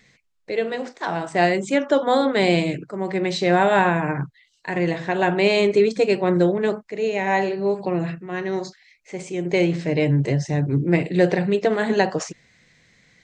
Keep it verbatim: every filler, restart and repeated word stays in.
pero me gustaba, o sea, en cierto modo me, como que me llevaba a, a relajar la mente, y viste que cuando uno crea algo con las manos se siente diferente, o sea, me, lo transmito más en la cocina.